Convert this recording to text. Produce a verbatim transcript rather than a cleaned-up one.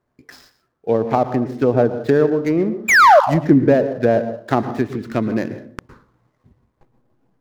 or Popkins still has a terrible game, you can bet that competition's coming in.